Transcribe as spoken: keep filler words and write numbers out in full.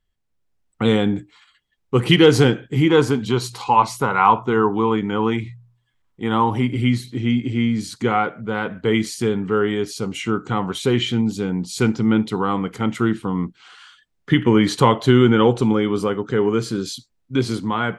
And look, he doesn't he doesn't just toss that out there willy-nilly. You know, he he's he he's got that based in various, I'm sure, conversations and sentiment around the country from people that he's talked to, and then ultimately was like, okay, well, this is this is my